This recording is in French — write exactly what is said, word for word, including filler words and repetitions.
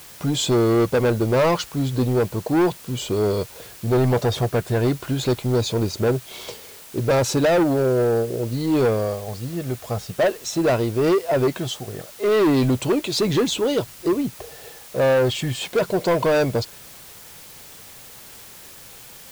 plus euh, pas mal de marche, plus des nuits un peu courtes, plus euh, une alimentation pas terrible, plus l'accumulation des semaines, et ben c'est là où on, on dit, euh, on se dit le principal c'est d'arriver avec le sourire. Et le truc c'est que j'ai le sourire, et oui, euh, je suis super content quand même parce que